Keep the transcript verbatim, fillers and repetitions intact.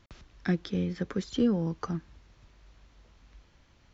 окей запусти окко